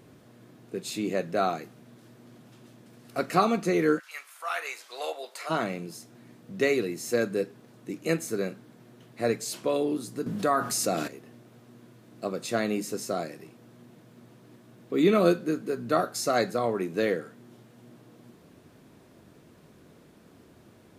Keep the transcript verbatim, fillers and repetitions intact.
that she had died. A commentator in Friday's Global Times Daily said that the incident had exposed the dark side of a Chinese society. Well, you know, the, the dark side's already there.